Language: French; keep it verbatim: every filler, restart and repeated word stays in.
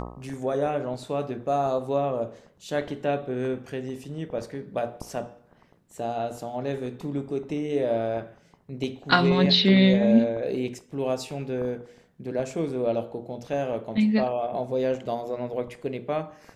du voyage en soi, de ne pas avoir chaque étape euh, prédéfinie parce que bah, ça, ça, ça enlève tout le côté euh, découverte et, Aventure. euh, et exploration de, de la chose. Alors qu'au contraire, quand tu Exact. pars en voyage dans un endroit que tu connais pas,